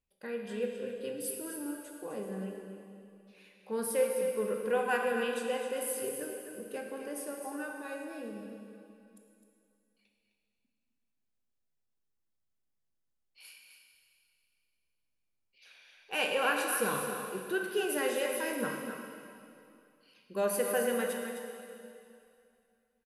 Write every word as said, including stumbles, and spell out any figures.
Tardia porque mistura um monte de coisa, né? Com certeza, por- provavelmente deve ter sido o que aconteceu com meu pai mesmo. É, eu acho assim, ó, tudo que é exagero faz mal. Igual você fazer uma.